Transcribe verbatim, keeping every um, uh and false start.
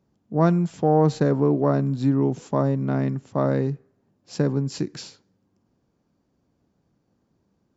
one four seven one zero five nine five seven six